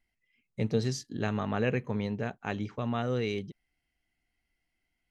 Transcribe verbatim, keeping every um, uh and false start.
Entonces la mamá le recomienda al hijo amado de ella